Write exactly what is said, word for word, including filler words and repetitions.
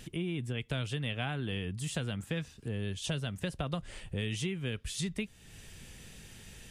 et directeur général euh, du Shazam Fest, euh, Shazam Fest pardon, euh, Gilles Pjitic.